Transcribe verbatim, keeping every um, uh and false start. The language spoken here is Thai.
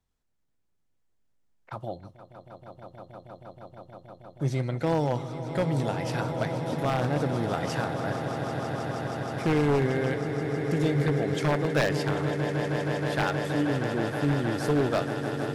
ครับผมจริงๆมันก็ก็มีหลายฉากไปคิดว่าน่าจะมีหลายฉากนะคือจริงๆคือผมชอบตั้งแต่ฉากฉากที่ลูฟี่สู้กับ